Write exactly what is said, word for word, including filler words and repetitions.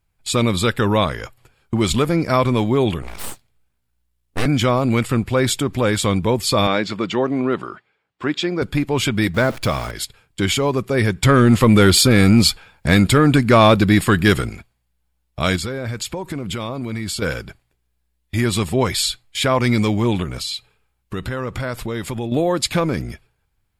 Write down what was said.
son of Zechariah, who was living out in the wilderness. Then John went from place to place on both sides of the Jordan River, preaching that people should be baptized to show that they had turned from their sins and turned to God to be forgiven. Isaiah had spoken of John when he said, "He is a voice shouting in the wilderness, 'Prepare a pathway for the Lord's coming.'